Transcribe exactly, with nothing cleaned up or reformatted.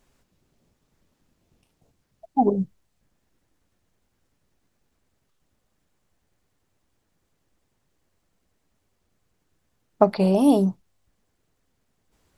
Uy, ok.